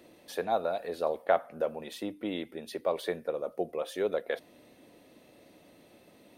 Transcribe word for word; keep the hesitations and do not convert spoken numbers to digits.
Ensenada és el cap de municipi i principal centre de població d'aquest departament.